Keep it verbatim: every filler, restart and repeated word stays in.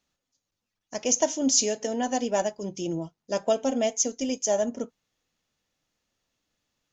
Aquesta funció té una derivada contínua, la qual permet ser utilitzada en propietats.